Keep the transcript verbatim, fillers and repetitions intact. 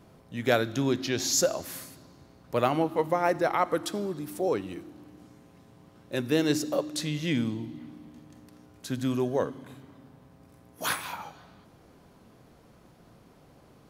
You got to do it yourself. But I'm going to provide the opportunity for you. And then it's up to you to do the work. Wow.